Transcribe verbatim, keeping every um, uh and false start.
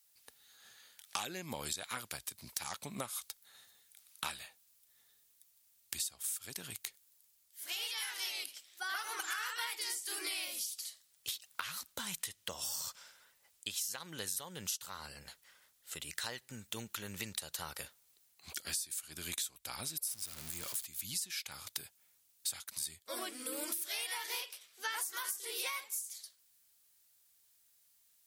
Alle Mäuse arbeiteten Tag und Nacht. Alle. Bis auf Frederik. Frederik, warum arbeitest du nicht? Ich arbeite doch. Ich sammle Sonnenstrahlen für die kalten, dunklen Wintertage. Und als sie Frederik so dasitzen sahen, wie er auf die Wiese starrte, sagten sie: Und nun, Frederik, was machst du jetzt?